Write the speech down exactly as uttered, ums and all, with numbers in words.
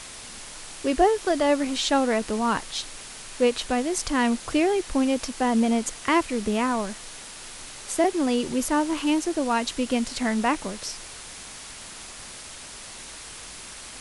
We both looked over his shoulder at the watch, which by this time clearly pointed to five minutes after the hour. Suddenly, we saw the hands of the watch begin to turn backwards.